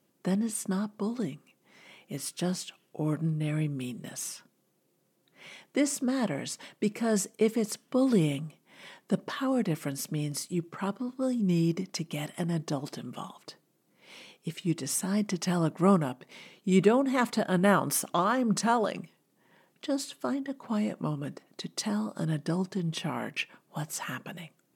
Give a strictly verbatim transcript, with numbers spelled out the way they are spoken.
then it's not bullying. It's just ordinary meanness. This matters because if it's bullying, the power difference means you probably need to get an adult involved. If you decide to tell a grown-up, you don't have to announce, "I'm telling." Just find a quiet moment to tell an adult in charge what's happening.